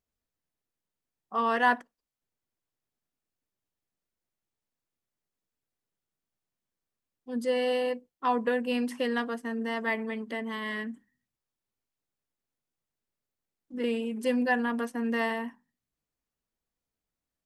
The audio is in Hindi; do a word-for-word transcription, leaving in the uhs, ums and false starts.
और आप। मुझे आउटडोर गेम्स खेलना पसंद है, बैडमिंटन है। जी, जिम करना पसंद है।